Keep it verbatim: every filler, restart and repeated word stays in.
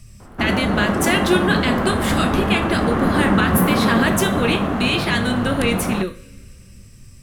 তাদের বাচ্চার জন্য একদম সঠিক একটা উপহার বাছতে সাহায্য করে বেশ আনন্দ হয়েছিল।